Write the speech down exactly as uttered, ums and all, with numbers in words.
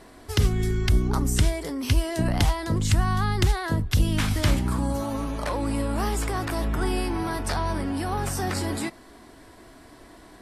I'm sitting here and I'm trying to keep it cool. Oh, your eyes got that gleam, my darling, you're such a dream.